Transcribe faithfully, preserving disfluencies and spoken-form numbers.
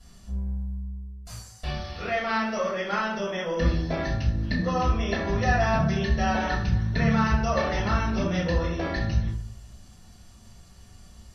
Remando, remando me voy, con mi cuchara pinta. Remando, remando me voy.